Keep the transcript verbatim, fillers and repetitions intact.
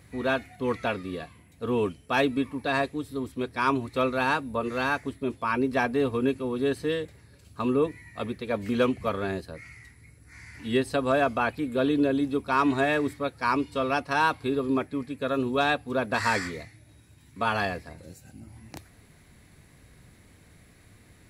पूरा तोड़ ताड़ दिया। रोड पाइप भी टूटा है, कुछ तो उसमें काम चल रहा है, बन रहा है, कुछ में पानी ज़्यादा होने की वजह से हम लोग अभी तक विलम्ब कर रहे हैं सर। ये सब है। अब बाकी गली नली जो काम है उस पर काम चल रहा था, फिर अभी मट्टी उट्टीकरण हुआ है, पूरा दहा गया, बाढ़ आया था।